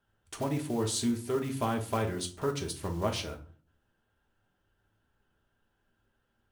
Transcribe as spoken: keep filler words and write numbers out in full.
twenty-four S U thirty-five fighters purchased from Russia.